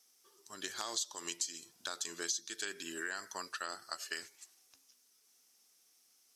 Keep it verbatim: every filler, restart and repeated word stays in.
on the House committee that investigated the Iran-Contra affair.